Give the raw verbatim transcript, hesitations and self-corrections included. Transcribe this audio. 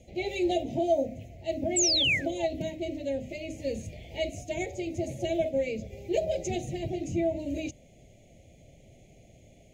giving them hope and bringing a smile back into their faces and starting to celebrate. Look what just happened here when we